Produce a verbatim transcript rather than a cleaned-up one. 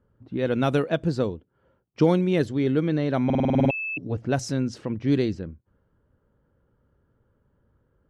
to yet another episode. Join me as we illuminate a with lessons from Judaism.